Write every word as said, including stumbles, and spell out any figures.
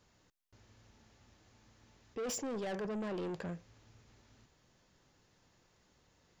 песня ягода малинка